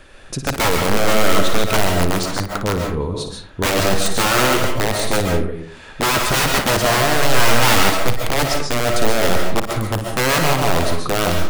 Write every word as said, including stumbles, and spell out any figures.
To build on their original galleries and corridors was a story upon story, where attack was all in our lives, the places in the earth would come from four miles of ground.